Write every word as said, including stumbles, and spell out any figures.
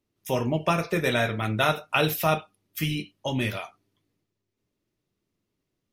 Formó parte de la hermandad Alpha Phi Omega.